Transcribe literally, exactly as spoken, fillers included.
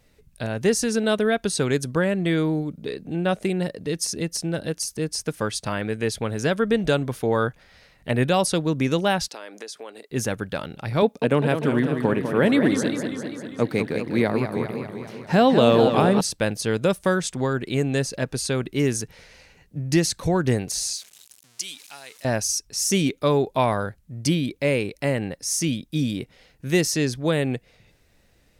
Uh, this is another episode. It's brand new. Nothing. It's it's it's it's the first time that this one has ever been done before, and it also will be the last time this one is ever done. I hope I don't have to re-record it for any reason. Okay, good. We are recording. Hello, I'm Spencer. The first word in this episode is discordance. D I S C O R D A N C E. This is when